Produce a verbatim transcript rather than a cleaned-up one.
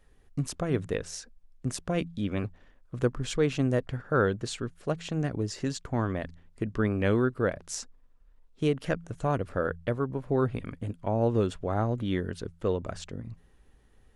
In spite of this, in spite even of the persuasion that to her this reflection that was his torment could bring no regrets, he had kept the thought of her ever before him in all those wild years of filibustering.